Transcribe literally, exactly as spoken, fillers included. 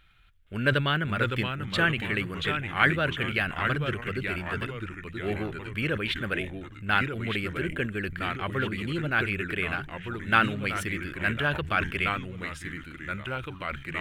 உன்னதமான மரத்தின் உச்சாணி கிளை ஒன்றில் ஆழ்வார்க்கடியான் அமர்ந்திருப்பது தெரிந்தது. ஓஹோ வீர வைஷ்ணவரே, நான் உம்முடைய திருக்கண்களுக்கு அவ்வளவு இனியவனாக இருக்கிறேனா? நான் உம்மை சிறிது நன்றாக பார்க்கிறேன்.